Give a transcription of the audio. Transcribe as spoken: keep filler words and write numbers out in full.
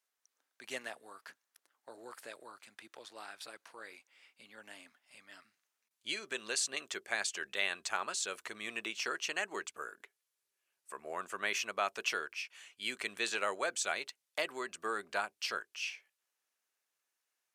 Begin that work, or work that work in people's lives, I pray in your name. Amen. You've been listening to Pastor Dan Thomas of Community Church in Edwardsburg. For more information about the church, you can visit our website, edwardsburg dot church.